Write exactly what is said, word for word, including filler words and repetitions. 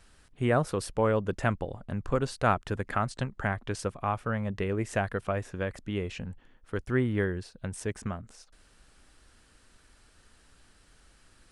He also spoiled the temple and put a stop to the constant practice of offering a daily sacrifice of expiation for three years and six months.